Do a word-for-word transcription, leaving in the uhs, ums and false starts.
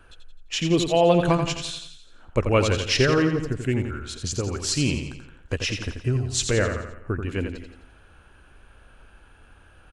She was all unconscious, but was as chary with her fingers as though it seemed that she could ill spare her divinity.